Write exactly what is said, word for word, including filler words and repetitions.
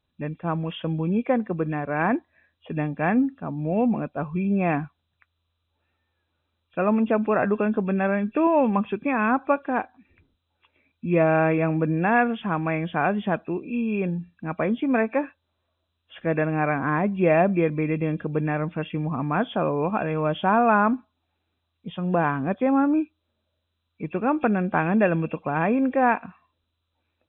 dan kamu sembunyikan kebenaran, sedangkan kamu mengetahuinya. Kalau mencampur adukan kebenaran itu maksudnya apa, Kak? Ya, yang benar sama yang salah disatuin. Ngapain sih mereka? Sekadar ngarang aja biar beda dengan kebenaran versi Muhammad Shallallahu Alaihi Wasallam. Iseng banget ya, Mami. Itu kan penentangan dalam bentuk lain, Kak.